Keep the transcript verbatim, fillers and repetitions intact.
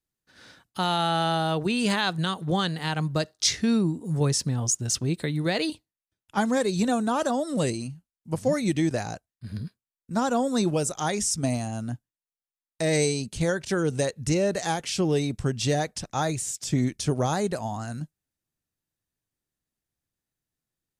Uh, we have not one, Adam, but two voicemails this week. Are you ready? I'm ready. You know, not only, before you do that, mm-hmm. not only was Iceman a character that did actually project ice to, to ride on,